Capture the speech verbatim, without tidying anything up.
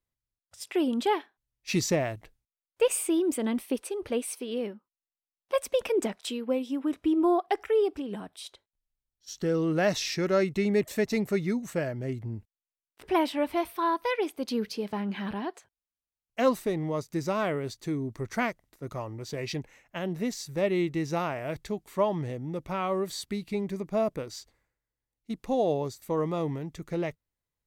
"Stranger," she said, "this seems an unfitting place for you. Let me conduct you where you will be more agreeably lodged." "Still less should I deem it fitting for you, fair maiden." "The pleasure of her father is the duty of Angharad." Elphin was desirous to protract the conversation, and this very desire took from him the power of speaking to the purpose. He paused for a moment to collect